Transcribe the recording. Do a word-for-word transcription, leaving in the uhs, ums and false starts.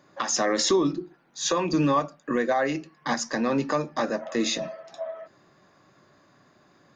As a result, some do not regard it as a canonical adaptation.